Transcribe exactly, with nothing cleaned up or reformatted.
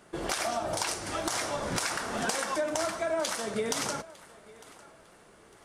Termos करायचं गेली